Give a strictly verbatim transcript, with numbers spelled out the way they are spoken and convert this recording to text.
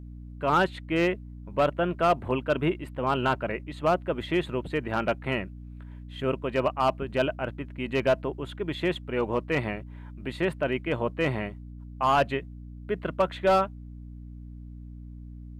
कांच के बर्तन का भूलकर भी इस्तेमाल ना करें, इस बात का विशेष रूप से ध्यान रखें। सूर्य को जब आप जल अर्पित कीजिएगा तो उसके विशेष प्रयोग होते हैं, विशेष तरीके होते हैं। आज पितृपक्ष का